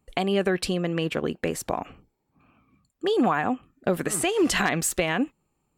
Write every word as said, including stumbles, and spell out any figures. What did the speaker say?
any other team in Major League Baseball. Meanwhile, over the same time span,